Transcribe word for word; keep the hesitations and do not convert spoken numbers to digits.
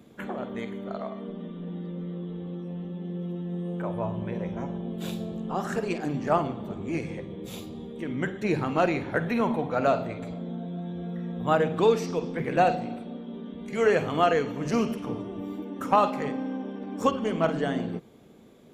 खड़ा देखता रहा। कहा मेरे रब, आखिरी अंजाम तो ये है कि मिट्टी हमारी हड्डियों को गला देगी, हमारे गोश्त को पिघला देगी, कीड़े हमारे वजूद को खा के खुद भी मर जाएंगे।